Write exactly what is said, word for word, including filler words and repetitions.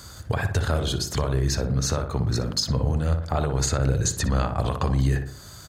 وحتى خارج أستراليا. يسعد مساكم إذا عم تسمعونا على وسائل الاستماع الرقمية.